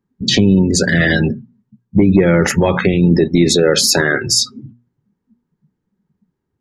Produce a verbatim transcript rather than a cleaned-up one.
trees and beggars walking the desert sands.